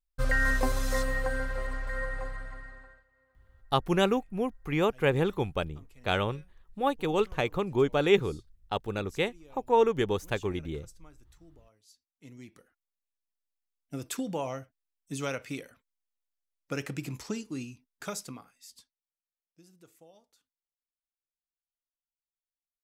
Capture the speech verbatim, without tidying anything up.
আপোনালোক মোৰ প্ৰিয় ট্ৰেভেল কোম্পানী কাৰণ মই কেৱল ঠাইখন গৈ পালেই হ'ল। আপোনালোকে সকলো ব্যৱস্থা কৰি দিয়ে।